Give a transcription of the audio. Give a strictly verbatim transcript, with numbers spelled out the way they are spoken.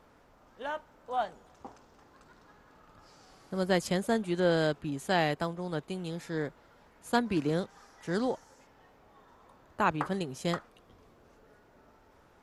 Love one。那么在前三局的比赛当中呢，丁宁是三比零直落，大比分领先。